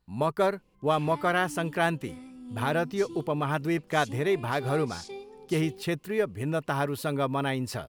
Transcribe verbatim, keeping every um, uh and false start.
मकर वा मकरा सङ्क्रान्ति भारतीय उपमहाद्वीपका धेरै भागहरूमा केही क्षेत्रीय भिन्नताहरूसँग मनाइन्छ।